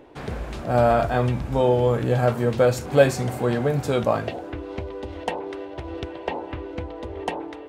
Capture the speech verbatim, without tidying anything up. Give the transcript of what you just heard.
uh, and will you have your best placing for your wind turbine.